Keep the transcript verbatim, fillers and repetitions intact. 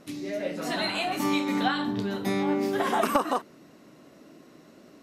Så lidt ind i ski ved græn, du ved.